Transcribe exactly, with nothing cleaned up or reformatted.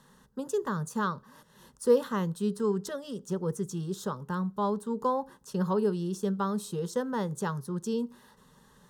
民进党呛嘴喊居住正义，结果自己爽当包租公，请侯友宜先帮学生们降租金。